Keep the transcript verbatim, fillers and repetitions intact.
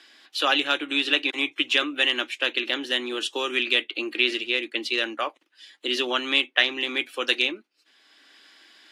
So all you have to do is like you need to jump when an obstacle comes, then your score will get increased here. You can see that on top. There is a one minute time limit for the game.